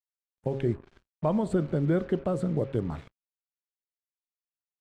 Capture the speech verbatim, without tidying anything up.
Ok, vamos a entender qué pasa en Guatemala.